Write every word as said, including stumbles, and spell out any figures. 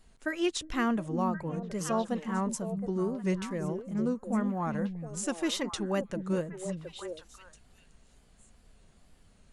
For each pound of logwood, dissolve an ounce of blue vitriol in lukewarm water, sufficient to wet the goods.